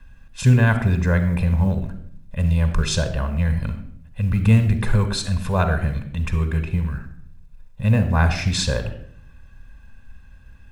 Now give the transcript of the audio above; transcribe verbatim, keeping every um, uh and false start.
Soon after, the dragon came home, and the emperor sat down near him, and began to coax and flatter him into a good humor. And at last she said,